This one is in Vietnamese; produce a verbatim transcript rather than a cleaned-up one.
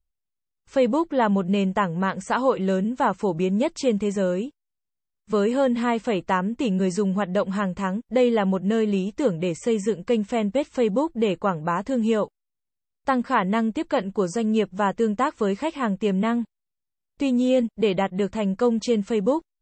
Facebook là một nền tảng mạng xã hội lớn và phổ biến nhất trên thế giới. Với hơn hai phẩy tám tỷ người dùng hoạt động hàng tháng, đây là một nơi lý tưởng để xây dựng kênh fanpage Facebook để quảng bá thương hiệu, tăng khả năng tiếp cận của doanh nghiệp và tương tác với khách hàng tiềm năng. Tuy nhiên, để đạt được thành công trên Facebook,